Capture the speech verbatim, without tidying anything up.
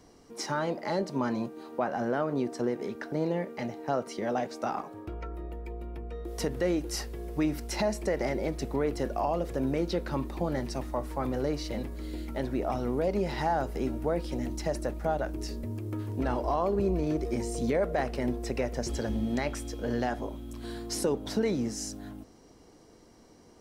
time and money while allowing you to live a cleaner and healthier lifestyle. To date, we've tested and integrated all of the major components of our formulation, and we already have a working and tested product. Now all we need is your backing to get us to the next level. So please,